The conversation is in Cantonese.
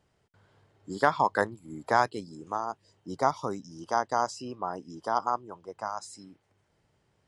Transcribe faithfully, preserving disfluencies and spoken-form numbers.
而家學緊宜家嘅姨媽而家去宜家家私買宜家啱用嘅家私